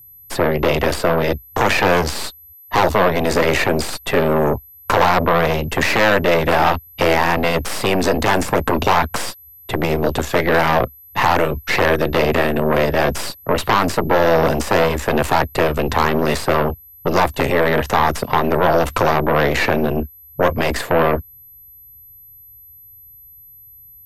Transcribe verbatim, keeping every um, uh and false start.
data. So it pushes health organizations to collaborate, to share data, and it seems intensely complex to be able to figure out how to share the data in a way that's responsible and safe and effective and timely. So we'd love to hear your thoughts on the role of collaboration and what makes for